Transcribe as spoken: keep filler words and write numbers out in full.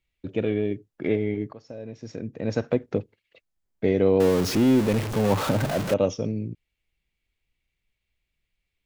cualquier eh, cosa en ese, sen- en ese aspecto. Pero sí, tenés como harta razón.